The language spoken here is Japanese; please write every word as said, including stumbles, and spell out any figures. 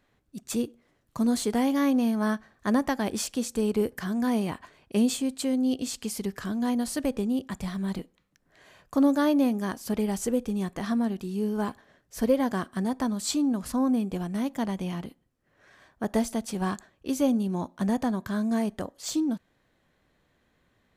いち、この主題概念はあなたが意識している考えや演習中に意識する考えのすべてに当てはまる。この概念がそれらすべてに当てはまる理由は、それらがあなたの真の想念ではないからである。私たちは以前にもあなたの考えと真の